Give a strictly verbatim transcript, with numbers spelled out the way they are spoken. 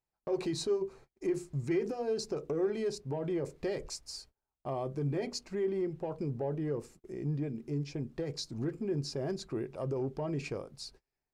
Okay, so if Veda is the earliest body of texts, uh, the next really important body of Indian ancient texts written in Sanskrit are the Upanishads.